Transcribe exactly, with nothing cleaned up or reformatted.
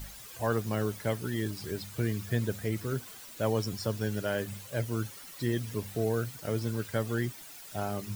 part of my recovery is, is putting pen to paper. That wasn't something that I ever did before I was in recovery. Um,